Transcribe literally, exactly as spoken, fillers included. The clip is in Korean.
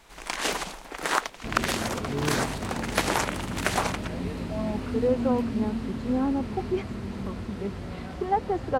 어, 그래서 그냥 둘 중에 하나 포기했어요. 근데 필라테스가